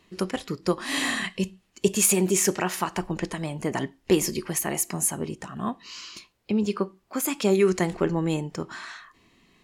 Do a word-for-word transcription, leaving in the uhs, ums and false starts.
tutto per tutto e, e ti senti sopraffatta completamente dal peso di questa responsabilità, no? E mi dico, cos'è che aiuta in quel momento?